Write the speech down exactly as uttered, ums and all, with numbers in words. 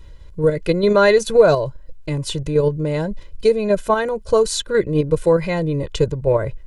"Reckon you might as well," answered the old man, giving a final close scrutiny before handing it to the boy.